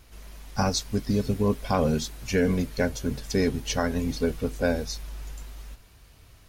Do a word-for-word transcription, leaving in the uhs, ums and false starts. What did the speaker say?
As with the other world powers, Germany began to interfere with Chinese local affairs.